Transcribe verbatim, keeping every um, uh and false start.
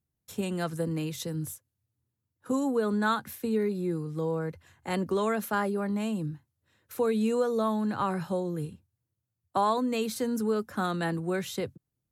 King of the nations? Who will not fear you, Lord, and glorify your name? For you alone are holy. All nations will come and worship